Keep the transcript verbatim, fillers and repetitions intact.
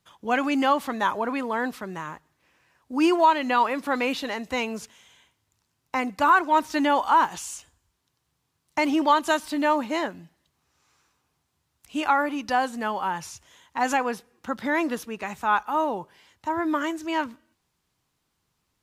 What do we know from that? What do we learn from that? We want to know information and things, and God wants to know us. And he wants us to know him. He already does know us. As I was preparing this week, I thought, oh, that reminds me of